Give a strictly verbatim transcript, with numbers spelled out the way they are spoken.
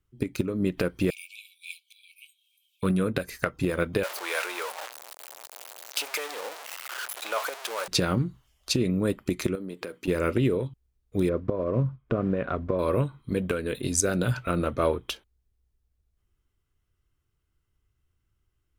pi kilomita pyera aryo wiye aboro onyo dakika pyera adek wiye aryo. Ki kenyo loke tung acam ci ngwec pi kilomita pyera aryo wiye aboro tonne aboro me donyo Izana roundabout.